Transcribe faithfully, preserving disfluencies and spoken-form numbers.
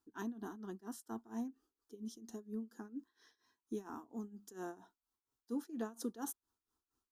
den einen oder anderen Gast dabei, den ich interviewen kann. Ja, und äh, so viel dazu. Das